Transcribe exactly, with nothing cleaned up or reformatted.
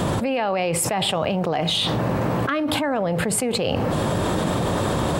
V O A Special English. I'm Carolyn Presutti.